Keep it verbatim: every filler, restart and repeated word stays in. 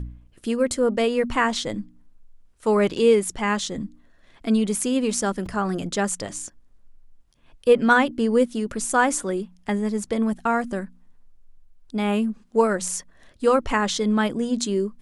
if you were to obey your passion, for it is passion, and you deceive yourself in calling it justice. It might be with you precisely as it has been with Arthur. Nay, worse, your passion might lead you